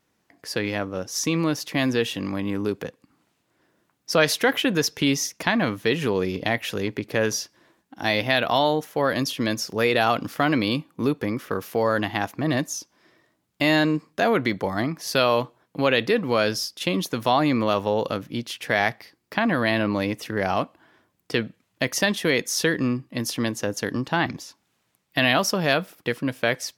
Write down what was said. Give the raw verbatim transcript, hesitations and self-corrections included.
So you have a seamless transition when you loop it. So I structured this piece kind of visually, actually, because I had all four instruments laid out in front of me, looping for four and a half minutes, and that would be boring. So what I did was change the volume level of each track kind of randomly throughout to accentuate certain instruments at certain times. And I also have different effects